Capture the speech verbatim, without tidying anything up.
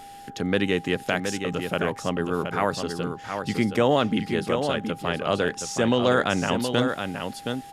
to mitigate the effects mitigate of the, the Federal Columbia River Federal Power Columbia System. River Power you can go on B P A's website to find other similar announcement. announcement